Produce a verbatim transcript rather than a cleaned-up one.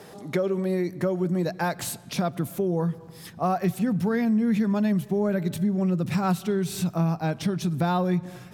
Go to me. Go with me to Acts chapter four. Uh, if you're brand new here, my name's Boyd. I get to be one of the pastors uh, at Church of the Valley.